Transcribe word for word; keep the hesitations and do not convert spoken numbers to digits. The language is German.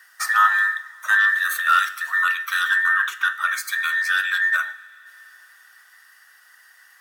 Können wir vielleicht die humanitäre Not der palästinensischen Länder